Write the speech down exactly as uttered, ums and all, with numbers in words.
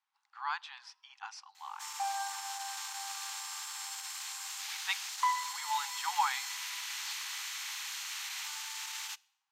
Grudges eat us alive. We think we will enjoy